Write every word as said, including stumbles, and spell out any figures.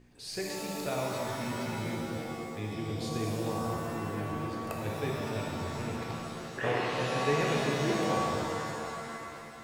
sixty thousand B T U means you can stay warm. My favorite time. Oh, and they have a good roof on.